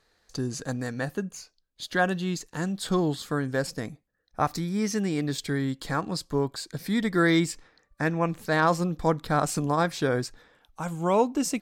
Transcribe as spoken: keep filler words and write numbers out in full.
and their methods, strategies, and tools for investing. After years in the industry, countless books, a few degrees, and one thousand podcasts and live shows, I've rolled this